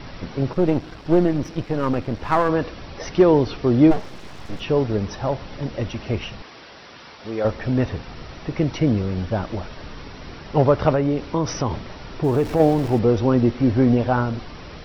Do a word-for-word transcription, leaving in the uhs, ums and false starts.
including women's economic empowerment, skills for youth, and children's health and education. We are committed to continuing that work. On va travailler ensemble pour répondre aux besoins des plus vulnérables